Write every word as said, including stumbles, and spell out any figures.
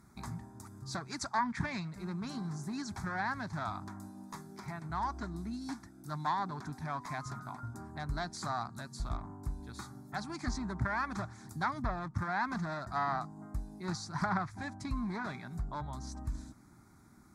So it's untrained. It means these parameters cannot lead the model to tell cats and dogs. And let's uh, let's uh, just, as we can see, the parameter number of parameter uh, is fifteen million almost.